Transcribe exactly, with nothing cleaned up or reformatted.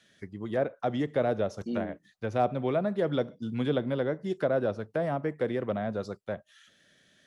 कि वो यार अब ये करा जा सकता है, जैसा आपने बोला ना कि अब लग, मुझे लगने लगा कि ये करा जा सकता है, यहाँ पे एक करियर बनाया जा सकता है।